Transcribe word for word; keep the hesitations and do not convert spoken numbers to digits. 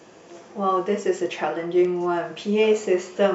Wow, this is a challenging one. P A system.